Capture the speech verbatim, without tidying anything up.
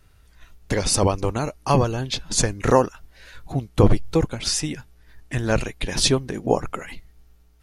Tras abandonar Avalanche se enrola, junto a Víctor García, en la recreación de Warcry.